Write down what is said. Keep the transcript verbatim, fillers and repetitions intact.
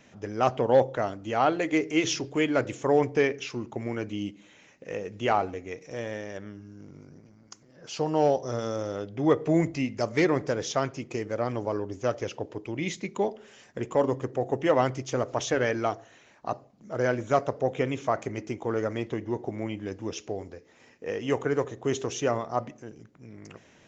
del lato Rocca di Alleghe e su quella di fronte sul comune di, eh, di Alleghe. Eh, sono eh, due punti davvero interessanti che verranno valorizzati a scopo turistico. Ricordo che poco più avanti c'è la passerella a, realizzata pochi anni fa che mette in collegamento i due comuni, le due sponde. Eh, io credo che questo sia ab-